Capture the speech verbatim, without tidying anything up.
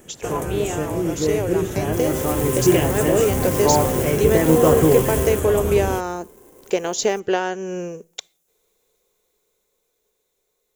gastronomía o no sé, o la gente, es que no me voy. Entonces, dime tú qué parte de Colombia que no sea en plan